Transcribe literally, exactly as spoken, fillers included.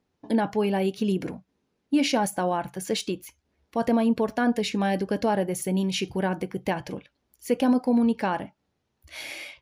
înapoi la echilibru. E și asta o artă, să știți. Poate mai importantă și mai aducătoare de senin și curat decât teatrul. Se cheamă comunicare.